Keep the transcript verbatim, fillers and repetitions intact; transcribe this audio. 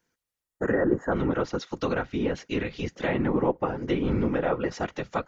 Realiza numerosas fotografías y registra en Europa de innumerables artefactos.